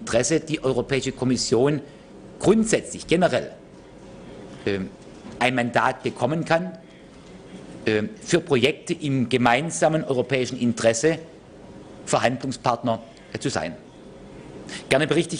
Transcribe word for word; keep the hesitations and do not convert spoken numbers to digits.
Interesse die Europäische Kommission grundsätzlich, generell ein Mandat bekommen kann, für Projekte im gemeinsamen europäischen Interesse Verhandlungspartner zu sein. Gerne berichte ich